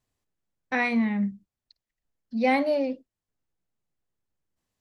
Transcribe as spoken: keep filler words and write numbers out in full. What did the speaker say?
Aynen. Yani